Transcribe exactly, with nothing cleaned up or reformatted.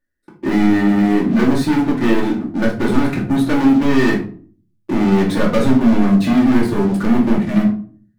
Eh, luego siento que las personas que justamente eh, se la pasan como en chismes o buscando coincidir